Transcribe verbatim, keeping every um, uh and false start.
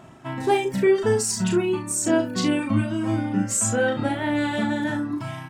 Play through the streets of Jerusalem.